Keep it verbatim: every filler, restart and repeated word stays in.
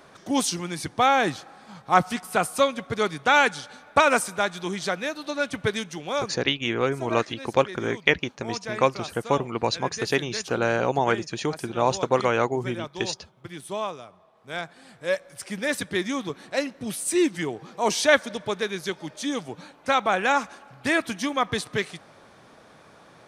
cursos municipais, a fixação de prioridades para a cidade do Rio de Janeiro durante o período de um ano. Riigivõimul adviku kergitamist ning haldusreform lubas maksta senistele omavalitsusjuhtidele aastapalga jagu hüvitist. Né? É, que nesse período é impossível ao chefe do Poder Executivo trabalhar dentro de uma perspectiva